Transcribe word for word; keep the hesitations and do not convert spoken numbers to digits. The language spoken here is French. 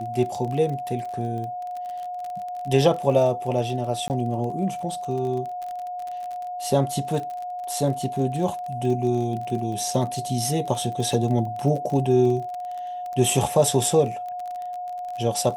des problèmes tels que déjà pour la pour la génération numéro une, je pense que c'est un petit peu c'est un petit peu dur de le de le synthétiser parce que ça demande beaucoup de de surface au sol. Genre ça